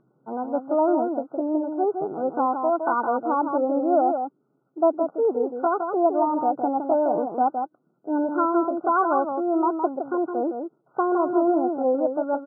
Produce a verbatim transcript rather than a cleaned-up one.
and of the slowness of communication which our forefathers had to endure. But the Tweedies crossed the Atlantic in a sailing ship in time to travel through much of the country simultaneously with the